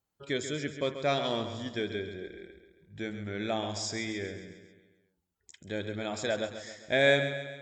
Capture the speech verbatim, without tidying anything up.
que ça. J'ai pas tant envie de, de, de, de me lancer, euh, de, de me lancer là-dedans. Euh,